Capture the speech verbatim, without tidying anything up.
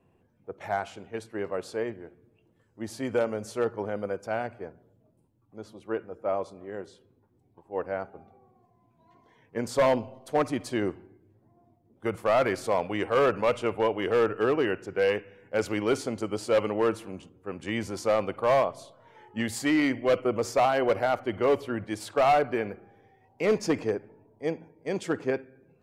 the passion history of our Savior. We see them encircle him and attack him. And this was written a thousand years before it happened. In Psalm twenty-two, Good Friday Psalm, we heard much of what we heard earlier today as we listened to the seven words from, from Jesus on the cross. You see what the Messiah would have to go through, described in intricate, in, intricate